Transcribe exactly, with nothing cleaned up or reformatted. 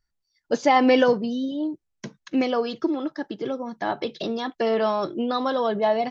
O sea, me lo vi, me lo vi como unos capítulos cuando estaba pequeña, pero no me lo volví a ver